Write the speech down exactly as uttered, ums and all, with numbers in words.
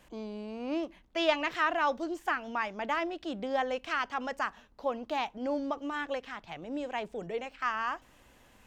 อืมเตียงนะคะเราเพิ่งสั่งใหม่มาได้ไม่กี่เดือนเลยค่ะทำมาจากขนแกะนุ่มมากๆเลยค่ะแถมไม่มีไรฝุ่นด้วยนะคะ